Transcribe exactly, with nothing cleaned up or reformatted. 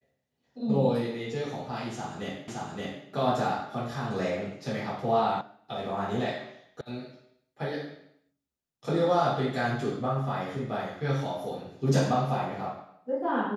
โดยอืมเนเจอร์ของภาคอีสานเนี่ยอีสานเนี่ยก็จะค่อนข้างแรงใช่ไหมครับเพราะว่าอะไรประมาณนี้แหละพยเขาเรียกว่าเป็นการจุดบั้งไฟขึ้นไปเพื่อขอฝนรู้จักบั้งไฟไหมครับ